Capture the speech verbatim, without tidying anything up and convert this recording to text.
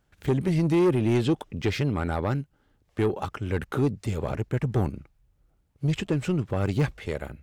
فلمہِ ہٕنٛدِ ریلیزُک جشن مناوان پیوٚو اکھ لڑکہٕ دیوارٕ پیٹھٕ بۄن۔ مےٚ چھ تٔمۍ سنٛد واریاہ پھیران۔